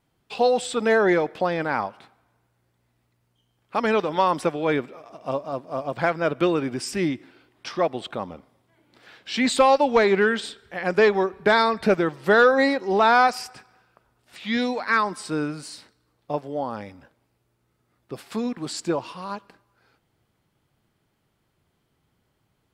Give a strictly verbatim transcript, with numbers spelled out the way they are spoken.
whole scenario playing out. How many know that moms have a way of, of, of having that ability to see troubles coming? She saw the waiters, and they were down to their very last few ounces of wine. The food was still hot.